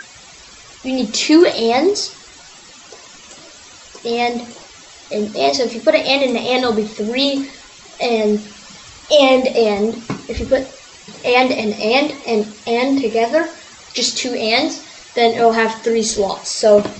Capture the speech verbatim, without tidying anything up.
you need two ands and an and. So if you put an and and an and, it'll be three and and and. If you put and and and and and together, just two ands, then it'll have three slots. So